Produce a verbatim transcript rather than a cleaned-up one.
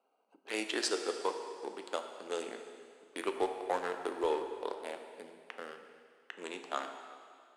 The pages of the book will become familiar. The beautiful corner of the road will have been turned too many times.